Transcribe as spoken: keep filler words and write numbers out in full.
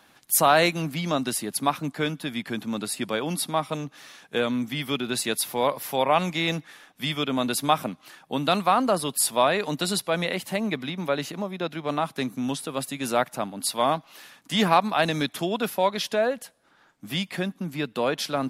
zeigen, wie man das jetzt machen könnte, wie könnte man das hier bei uns machen, ähm, wie würde das jetzt vor, vorangehen, wie würde man das machen. Und dann waren da so zwei, und das ist bei mir echt hängen geblieben, weil ich immer wieder drüber nachdenken musste, was die gesagt haben. Und zwar, die haben eine Methode vorgestellt, wie könnten wir Deutschland